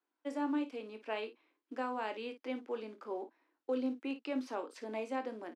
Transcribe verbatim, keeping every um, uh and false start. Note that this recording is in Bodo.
रोजा मायथाइनिफ्राय गावारि ट्रेम्प'लिनखौ अलिम्पिक गेम्सआव सोनाय जादोंमोन।